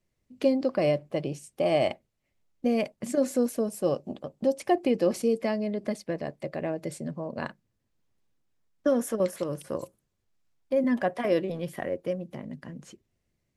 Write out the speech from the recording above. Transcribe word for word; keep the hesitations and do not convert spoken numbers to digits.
実験とかやったりして、で、そうそうそうそう、ど、どっちかっていうと教えてあげる立場だったから、私の方が。そうそうそうそう。で、なんか頼りにされてみたいな感じ。